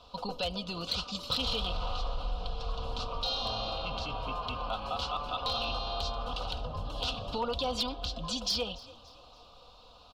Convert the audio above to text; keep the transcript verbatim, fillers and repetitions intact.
en compagnie de votre équipe préférée. Pour l'occasion, D J.